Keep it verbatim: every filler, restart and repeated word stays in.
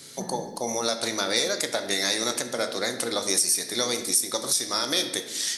O co como la primavera, que también hay una temperatura entre los diecisiete y los veinticinco aproximadamente.